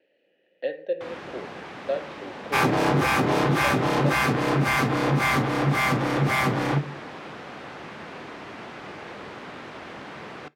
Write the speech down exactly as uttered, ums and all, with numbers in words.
Anthony Poon, Tan Soo Khoon,